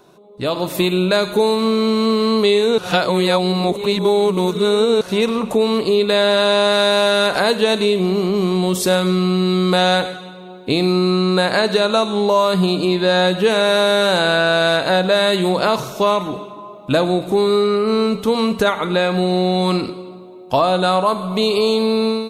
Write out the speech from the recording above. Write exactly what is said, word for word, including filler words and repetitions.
يغفر لكم من أو يوم قبول ذكركم إلى أجل مسمى إن أجل الله إذا جاء لا يؤخر لو كنتم تعلمون قال رب إن